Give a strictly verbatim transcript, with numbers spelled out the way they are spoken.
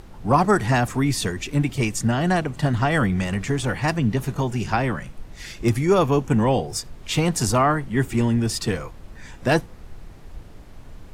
Robert Half research indicates nine out of ten hiring managers are having difficulty hiring. If you have open roles, chances are you're feeling this too. That